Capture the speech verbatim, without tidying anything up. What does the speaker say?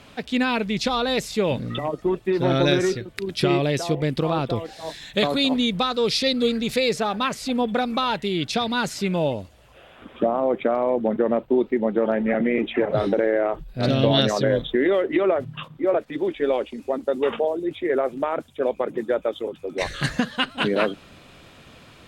Macchinardi, ciao Alessio. Ciao a tutti, ciao buon Alessio. A tutti. Ciao Alessio, ciao, ben trovato. Ciao, ciao, ciao. E ciao, quindi ciao. Vado, scendo in difesa, Massimo Brambati. Ciao Massimo. Ciao, ciao, buongiorno a tutti, buongiorno ai miei amici, ad Andrea, ciao, Antonio, Massimo. Alessio. Io, io, la, io la tivù ce l'ho cinquantadue pollici e la Smart ce l'ho parcheggiata sotto qua.